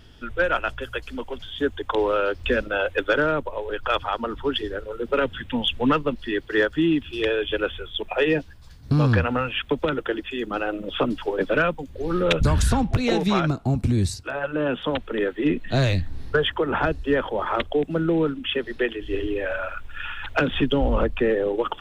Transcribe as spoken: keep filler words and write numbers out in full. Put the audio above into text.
البارح الحقيقه كما قلت سيادتك هو كان اضراب او ايقاف عمل الفوجي، لانه الاضراب في تونس منظم في بريافي في جلسات صلحيه. دونك انا ما جو با لو كاليفي معناها نصنفوا اضراب ونقول دونك سون بريافي اون بلوس. لا لا سون بريافي اي باش كل حد ياخذ حقه. من الاول مشى في بالي اللي هي انسيدون هكا وقف